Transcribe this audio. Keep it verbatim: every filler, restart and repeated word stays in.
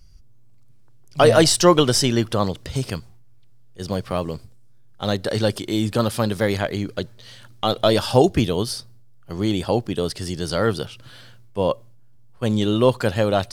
Yeah. I, I struggle to see Luke Donald pick him. Is my problem, and I, I like he's gonna find it very hard. He, I, I, I hope he does. I really hope he does because he deserves it. But when you look at how that